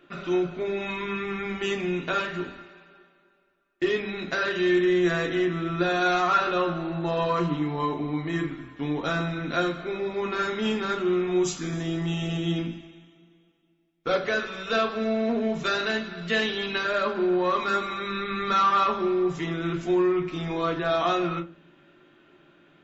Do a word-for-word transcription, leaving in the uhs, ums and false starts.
من أجر إن أجري إلا على الله وأمرت أن أكون من المسلمين فكذبوه فنجيناه ومن معه في الفلك وجعلنا